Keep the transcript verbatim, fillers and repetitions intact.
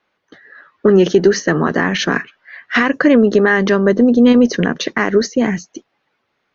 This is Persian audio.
اون یکی دوست مادر شوهر، هر کاری میگی من انجام بده میگی نمیتونم، چه عروسی هستی.